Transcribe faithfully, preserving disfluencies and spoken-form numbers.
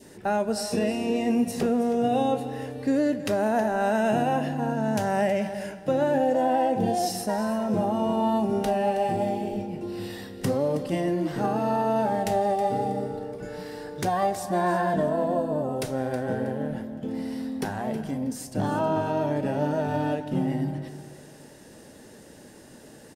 I was saying to love goodbye, but I guess I'm only broken hearted. Life's not over, I can start again.